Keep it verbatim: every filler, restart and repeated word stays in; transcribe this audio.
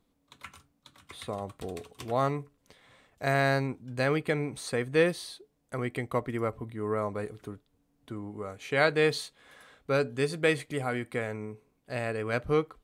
sample one, and then we can save this and we can copy the webhook U R L to, to uh, share this. But this is basically how you can add a webhook.